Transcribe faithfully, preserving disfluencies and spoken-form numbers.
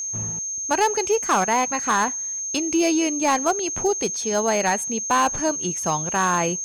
มาเริ่มกันที่ข่าวแรกนะคะอินเดียยืนยันว่ามีผู้ติดเชื้อไวรัสนิปาเพิ่มอีกสองราย